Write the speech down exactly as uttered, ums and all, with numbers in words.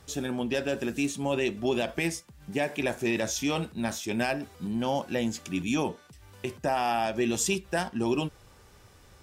en el Mundial de Atletismo de Budapest, ya que la Federación Nacional no la inscribió. Esta velocista logró un